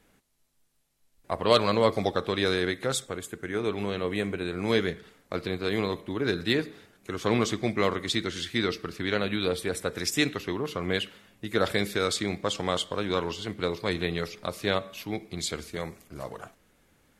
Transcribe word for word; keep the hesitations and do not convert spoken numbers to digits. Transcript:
Aprobar una nueva convocatoria de becas para este periodo, del uno de noviembre del nueve al treinta y uno de octubre del diez, que los alumnos que cumplan los requisitos exigidos percibirán ayudas de hasta trescientos euros al mes y que la agencia da así un paso más para ayudar a los desempleados madrileños hacia su inserción laboral.